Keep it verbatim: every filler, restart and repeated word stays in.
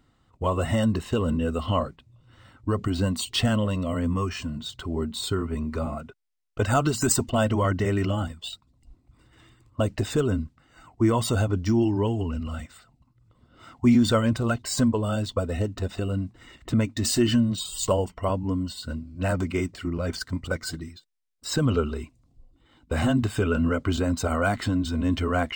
while the hand tefillin near the heart represents channeling our emotions towards serving God. But how does this apply to our daily lives? Like tefillin, we also have a dual role in life. We use our intellect, symbolized by the head tefillin, to make decisions, solve problems, and navigate through life's complexities. Similarly, the hand tefillin represents our actions and interactions